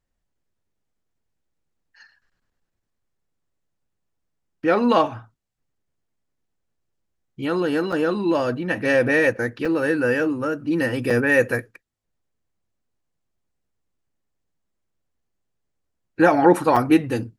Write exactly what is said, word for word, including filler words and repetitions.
يلا يلا يلا يلا ادينا اجاباتك، يلا يلا يلا ادينا اجاباتك. لا، معروفة طبعا جدا.